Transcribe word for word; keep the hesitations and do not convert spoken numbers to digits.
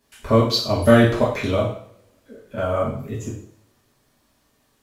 Pubs are very popular. Um, it's a